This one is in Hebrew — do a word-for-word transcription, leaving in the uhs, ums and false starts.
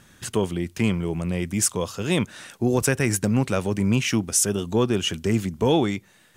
לכתוב לעתים לאומני דיסקו אחרים, הוא רוצה את ההזדמנות לעבוד עם מישהו בסדר גודל של דיוויד בואי,